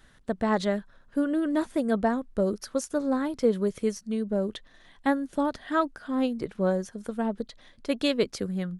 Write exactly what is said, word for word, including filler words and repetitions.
The Badger, who knew nothing about boats, was delighted with his new boat, and thought how kind it was of the Rabbit to give it to him.